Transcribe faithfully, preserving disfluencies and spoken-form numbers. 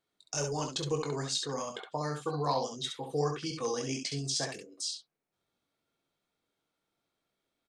I want to book a restaurant far from Rollins for four people in eighteen seconds.